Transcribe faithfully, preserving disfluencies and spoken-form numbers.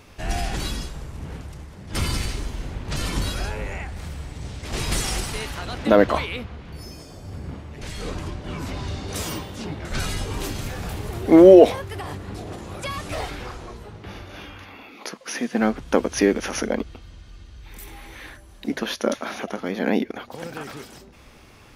ダメか。おお、属性で殴った方が強いがさすがに意図した戦いじゃないよなこれ。